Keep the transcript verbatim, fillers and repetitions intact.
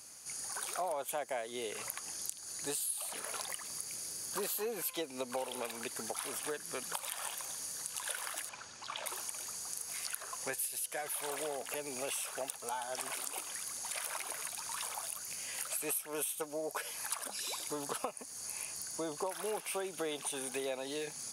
Oh, Osaka, yeah. This this is getting the bottom of the liquor bottles wet, but let's just go for a walk in the swampland. This was the walk. We've got we've got more tree branches down here.